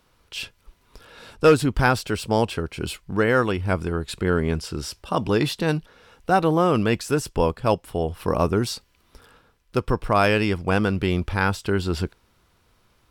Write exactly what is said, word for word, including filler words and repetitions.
Those who pastor small churches rarely have their experiences published, and that alone makes this book helpful for others. The propriety of women being pastors is a